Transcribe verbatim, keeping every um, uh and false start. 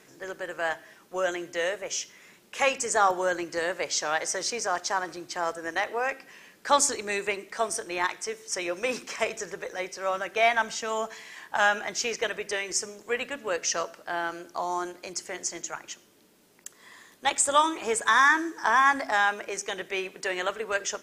A little bit of a whirling dervish. Kate is our whirling dervish, all right? So she's our challenging child in the network. Constantly moving, constantly active. So you'll meet Kate a little bit later on again, I'm sure. Um, and she's going to be doing some really good workshop um, on interference and interaction. Next along, here's Anne. Anne um, is going to be doing a lovely workshop